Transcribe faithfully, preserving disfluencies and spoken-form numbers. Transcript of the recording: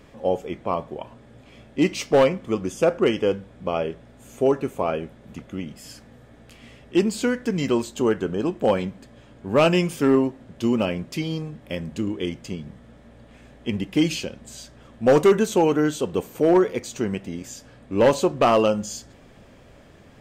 of a pagua. Each point will be separated by forty-five degrees. Insert the needles toward the middle point, running through D nineteen and D eighteen. Indications: motor disorders of the four extremities, loss of balance,